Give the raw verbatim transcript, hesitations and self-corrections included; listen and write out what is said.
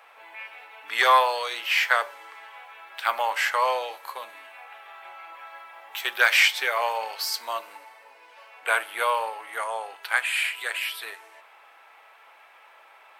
بیا ای شب تماشا کن که دشت آسمان دریای آتش گشته.